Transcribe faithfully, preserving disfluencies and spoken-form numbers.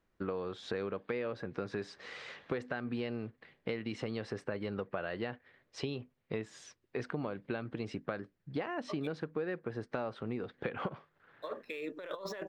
los europeos, entonces pues también el diseño se está yendo para allá. Sí, es, es como el plan principal. Ya, si Ok, no se puede, pues Estados Unidos, pero ok, pero o sea,